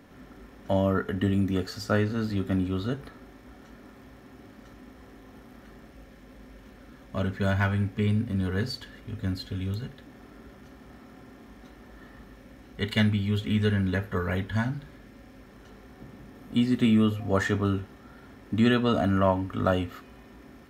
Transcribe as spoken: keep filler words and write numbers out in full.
or during the exercises you can use it, or if you are having pain in your wrist you can still use it. It can be used either in left or right hand. Easy to use, washable, durable and long life.